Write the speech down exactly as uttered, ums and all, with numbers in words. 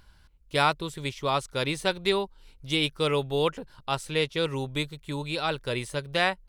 क्या तुस विश्वास करी सकदे ओ जे इक रोबोट असलै च रूबिक क्यूब गी हल करी सकदा ऐ?